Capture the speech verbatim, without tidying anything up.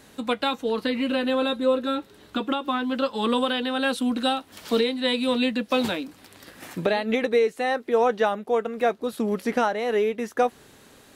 दुपट्टा four sided रहने वाला है प्योर का, कपड़ा पाँच मीटर ऑल ओवर रहने वाला है सूट का, और रेंज रहेगी only triple nine. Branded base है, प्योर जाम कॉटन के आपको सूट सिखा रहे हैं। रेट इसका